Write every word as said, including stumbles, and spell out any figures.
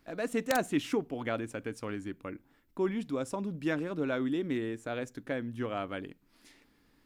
Eh ben, c'était assez chaud pour garder sa tête sur les épaules. Coluche doit sans doute bien rire de là où il est, mais ça reste quand même dur à avaler.